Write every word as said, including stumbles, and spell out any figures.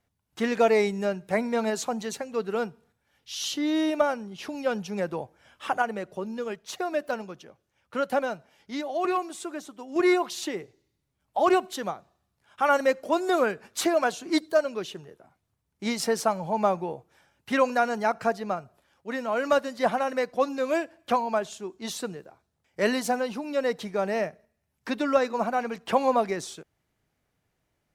길갈에 있는 백 명의 선지 생도들은 심한 흉년 중에도 하나님의 권능을 체험했다는 거죠. 그렇다면 이 어려움 속에서도 우리 역시 어렵지만 하나님의 권능을 체험할 수 있다는 것입니다. 이 세상 험하고 비록 나는 약하지만 우리는 얼마든지 하나님의 권능을 경험할 수 있습니다. 엘리사는 흉년의 기간에 그들로 하여금 하나님을 경험하게 했어요.